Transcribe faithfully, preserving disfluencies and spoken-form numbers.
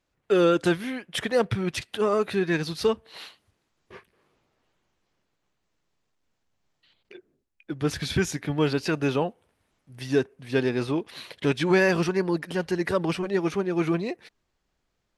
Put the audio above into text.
Euh, t'as vu, tu connais un peu TikTok, les réseaux de ça? Bah, ce que je fais, c'est que moi, j'attire des gens via, via les réseaux. Je leur dis, ouais, rejoignez mon lien Telegram, rejoignez, rejoignez, rejoignez.